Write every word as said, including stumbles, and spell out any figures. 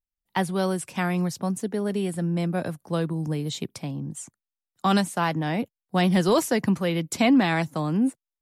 as well as carrying responsibility as a member of global leadership teams. On a side note, Wayne has also completed ten marathons